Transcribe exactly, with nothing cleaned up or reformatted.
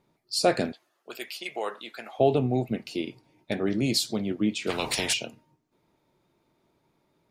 Second, with a keyboard you can hold a movement key and release when you reach your location.